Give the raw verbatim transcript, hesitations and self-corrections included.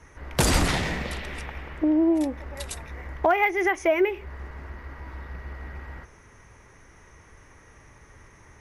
Uh. Oi, Resist A C M.